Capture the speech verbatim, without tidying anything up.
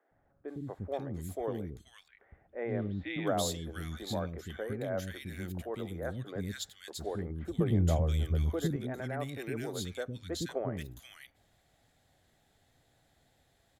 been performing poorly. A M C rallied in pre-market trade after giving quarterly estimates, reporting two billion dollars in liquidity and announcing it will accept Bitcoin.